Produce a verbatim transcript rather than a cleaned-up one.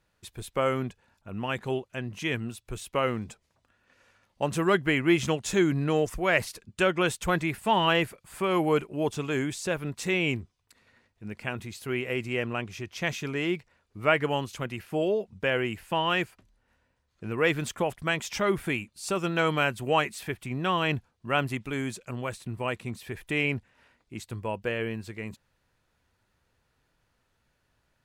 is postponed, and Michael and Jim's postponed. On to rugby, Regional two North West, Douglas twenty-five, Furwood Waterloo seventeen. In the Counties three A D M Lancashire Cheshire League, Vagabonds twenty-four, Bury five. In the Ravenscroft Manx Trophy, Southern Nomads Whites fifty-nine, Ramsey Blues and Western Vikings fifteen. Eastern Barbarians against